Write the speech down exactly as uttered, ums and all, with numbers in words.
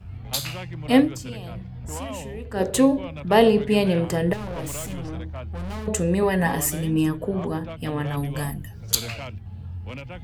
M T N si shirika tu bali pia ni mtandao wa simu unaotumiwa na asilimia kubwa ya Wanauganda.